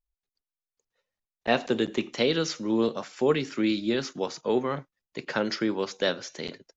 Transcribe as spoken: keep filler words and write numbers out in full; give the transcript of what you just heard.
After the dictator's rule of forty-three years was over, the country was devastated.